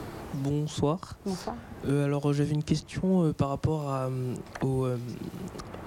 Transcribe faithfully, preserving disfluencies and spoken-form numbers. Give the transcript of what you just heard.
Bonsoir. Bonsoir. Euh, alors j'avais une question euh, par rapport à, euh, au, euh,